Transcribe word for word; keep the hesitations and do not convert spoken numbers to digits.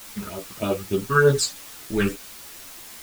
of, of the birds with